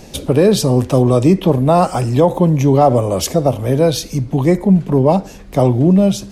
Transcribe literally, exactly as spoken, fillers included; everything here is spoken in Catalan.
Després el teuladí tornà al lloc on jugaven les caderneres i pogué comprovar que algunes